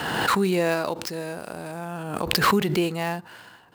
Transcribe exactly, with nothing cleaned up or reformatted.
groeien op de, uh, op de goede dingen.